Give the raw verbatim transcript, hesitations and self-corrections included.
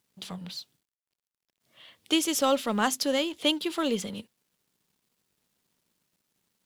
platforms. This is all from us today. Thank you for listening.